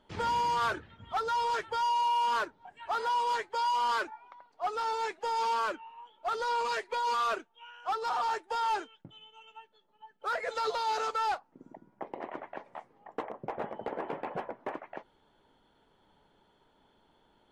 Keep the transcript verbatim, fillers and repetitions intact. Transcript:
আকবার, আল্লাহু আকবার, আল্লাহু আকবার, আল্লাহু আকবার, আল্লাহু আকবার, আল্লাহু আকবার, لكن الله رمى.